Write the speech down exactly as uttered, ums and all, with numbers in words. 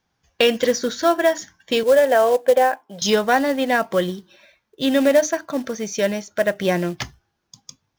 Entre sus obras figura la ópera Giovanna di Napoli y numerosas composiciones para piano.